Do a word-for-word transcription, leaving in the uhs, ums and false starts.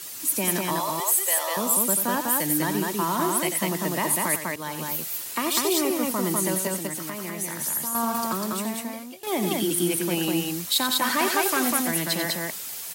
Stand all the spills, slip-ups, and muddy paws that come with the best part of life. Ashley High Performance Sofas and Recliners are soft, on-trend, and easy to clean. Shop the High Performance Furniture